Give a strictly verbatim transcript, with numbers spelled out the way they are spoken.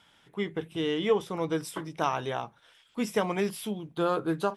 qui perché io sono del sud Italia. Qui stiamo nel sud del Giappone.